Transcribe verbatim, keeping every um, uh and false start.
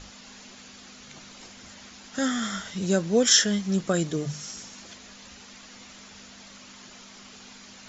Я больше не пойду.